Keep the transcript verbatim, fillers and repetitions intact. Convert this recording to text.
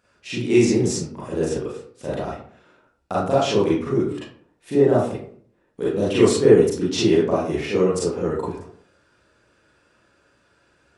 She is innocent, my Elizabeth, said I, and that shall be proved. Fear nothing, but let your spirits be cheered by the assurance of her acquittal.